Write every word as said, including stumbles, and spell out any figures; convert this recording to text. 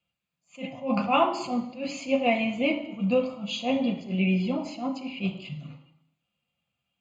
Ces programmes sont aussi réalisés pour d'autres chaînes de télévision scientifique.